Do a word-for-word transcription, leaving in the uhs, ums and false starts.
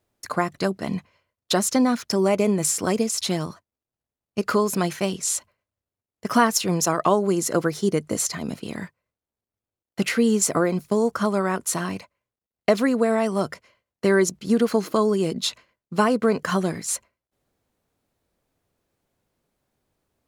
It's cracked open, just enough to let in the slightest chill. It cools my face. The classrooms are always overheated this time of year. The trees are in full color outside. Everywhere I look, there is beautiful foliage, vibrant colors.